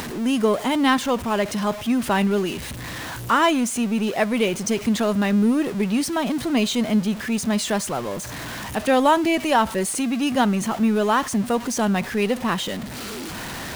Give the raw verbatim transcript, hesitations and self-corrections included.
legal, and natural product to help you find relief. I use C B D every day to take control of my mood, reduce my inflammation, and decrease my stress levels. After a long day at the office, C B D gummies help me relax and focus on my creative passion.